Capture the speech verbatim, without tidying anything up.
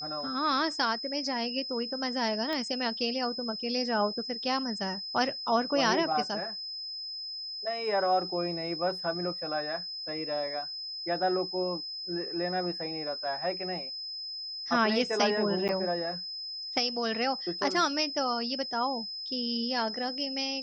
खाना। हाँ साथ में जाएंगे तो ही तो मजा आएगा ना, ऐसे मैं अकेले आओ तुम अकेले जाओ तो फिर क्या मजा है। और और कोई आ वही रहा है आपके बात साथ? है। नहीं यार, और कोई नहीं, बस हम ही लोग चला जाए सही रहेगा। ज्यादा लोग को ले, लेना भी सही नहीं रहता है, है कि नहीं। हाँ अपने ही ये चला सही जाए, बोल रहे घूमा हो, फिरा जाए। सही बोल रहे हो। तो अच्छा चल। हमें तो ये बताओ कि आगरा के में